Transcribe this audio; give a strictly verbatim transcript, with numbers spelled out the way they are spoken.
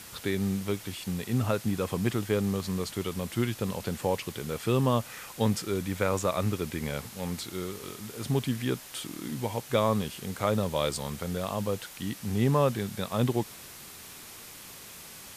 den wirklichen Inhalten, die da vermittelt werden müssen. Das tötet natürlich dann auch den Fortschritt in der Firma und äh, diverse andere Dinge. Und äh, es motiviert überhaupt gar nicht, in keiner Weise. Und wenn der Arbeitnehmer den, den Eindruck